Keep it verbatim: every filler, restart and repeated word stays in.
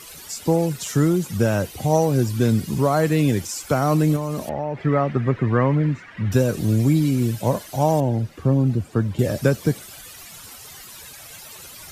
gospel truth that Paul has been writing and expounding on all throughout the book of Romans, that we are all prone to forget. That the